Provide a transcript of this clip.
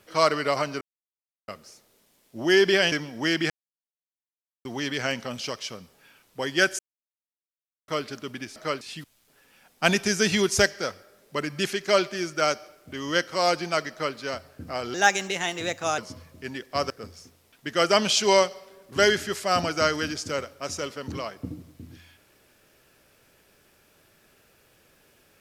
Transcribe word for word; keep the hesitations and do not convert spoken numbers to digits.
Carter with a hundred jobs. Way behind him, way behind, way behind construction. But yet, culture to be this culture. And it is a huge sector. But the difficulty is that the records in agriculture are lagging behind the records in the others. Because I'm sure very few farmers are registered as self-employed.